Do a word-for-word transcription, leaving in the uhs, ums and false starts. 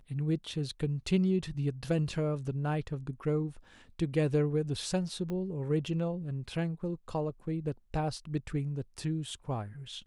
in which is continued the adventure of the Knight of the Grove, together with the sensible, original, and tranquil colloquy that passed between the two squires.